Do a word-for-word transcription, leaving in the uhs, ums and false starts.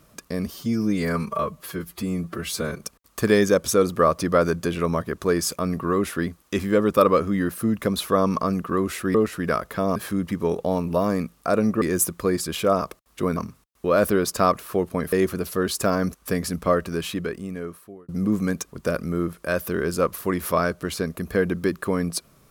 and helium up fifteen percent. Today's episode is brought to you by the digital marketplace Ungrocery. If you've ever thought about who your food comes from, Ungrocery, grocery dot com, food people online at Ungrocery is the place to shop. Join them. Well, Ether has topped four point five for the first time, thanks in part to the Shiba Inu Forward movement. With that move, Ether is up forty-five percent compared to Bitcoin's